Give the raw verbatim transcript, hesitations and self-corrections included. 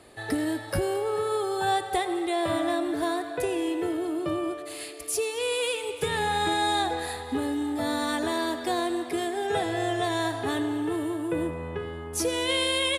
Kekuatan dalam hatimu, cinta mengalahkan kelelahanmu. Cinta